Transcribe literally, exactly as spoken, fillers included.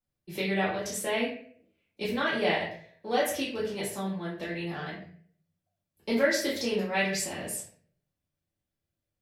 You figured out what to say? If not yet, let's keep looking at Psalm one thirty-nine. In verse fifteen, the writer says,